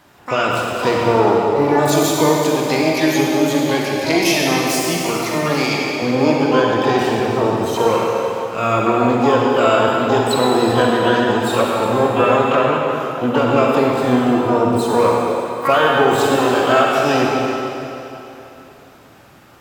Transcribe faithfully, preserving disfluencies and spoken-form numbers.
Plants take hold. We also spoke to the dangers of losing vegetation on steeper terrain. We need the vegetation to hold the soil. Uh, when we get, uh, we get some of these heavy rains and stuff, with no ground cover, we've got nothing to hold the soil. Fire goes through and it actually